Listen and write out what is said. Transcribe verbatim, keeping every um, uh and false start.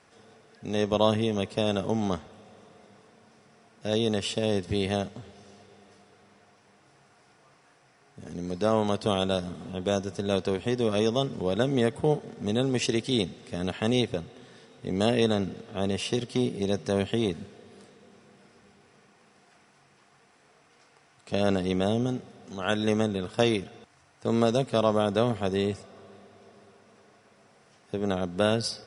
إن إبراهيم كان أمة، أين الشاهد فيها؟ يعني مداومة على عبادة الله وتوحيده أيضا، ولم يكن من المشركين، كان حنيفا مائلا عن الشرك إلى التوحيد، كان إماما معلما للخير. ثم ذكر بعده حديث ابن عباس